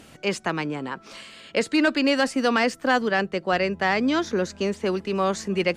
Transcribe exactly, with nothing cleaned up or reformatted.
esta mañana. Espino Pinedo ha sido maestra durante cuarenta años, los quince últimos directores